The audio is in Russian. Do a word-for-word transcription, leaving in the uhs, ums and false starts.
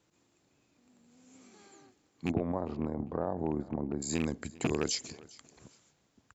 бумажные бравлы из магазина пятерочки